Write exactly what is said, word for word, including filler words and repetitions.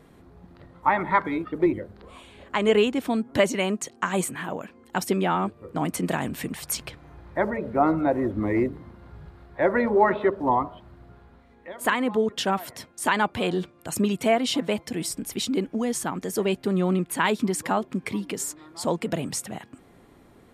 I am happy to be here. Eine Rede von Präsident Eisenhower aus dem Jahr neunzehnhundertdreiundfünfzig. Every gun that is made, every warship launched. Seine Botschaft, sein Appell, das militärische Wettrüsten zwischen den U S A und der Sowjetunion im Zeichen des Kalten Krieges soll gebremst werden.